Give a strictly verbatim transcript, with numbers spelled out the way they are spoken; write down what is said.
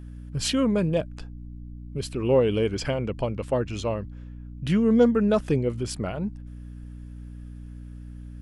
Monsieur Manette, Mister Lorry laid his hand upon Defarge's arm, do you remember nothing of this man?